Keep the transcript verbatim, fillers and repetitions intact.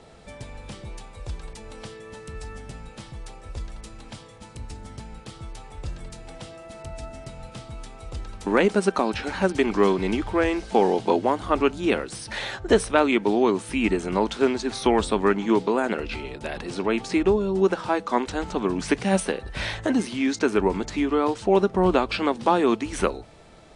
Rape as a culture has been grown in Ukraine for over one hundred years. This valuable oil seed is an alternative source of renewable energy, that is rapeseed oil with a high content of erucic acid, and is used as a raw material for the production of biodiesel.